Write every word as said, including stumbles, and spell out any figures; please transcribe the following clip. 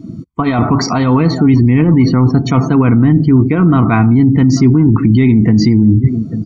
Firefox iOS ur yezmir ara ad yesɛu taččart tawurmant i ugar n ṛebɛemya n tansiwin deg ufeggar n tansiwin.